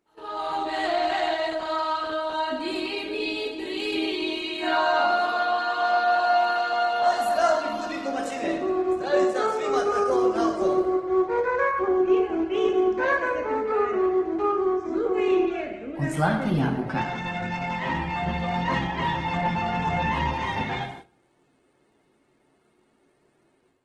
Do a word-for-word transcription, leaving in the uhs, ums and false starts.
Zlata jabuka.